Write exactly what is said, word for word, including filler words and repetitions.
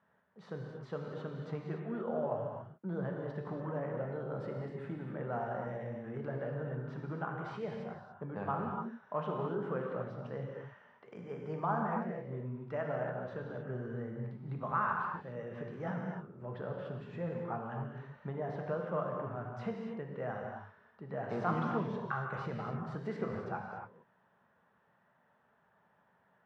som, som, som tænkte ud over ned og have den næste cola, eller ned og se den næste film, eller øh, et eller andet, men som begyndte at engagere sig. Jeg mødte ja. mange, også røde forældre, som sagde, det, det er meget mærkeligt, at min datter eller søn er blevet øh, liberal, øh, fordi jeg er vokset op som socialdemokrat, men jeg er så glad for, at du har tændt den der, det der samfundsengagement, så det skal du have tak for.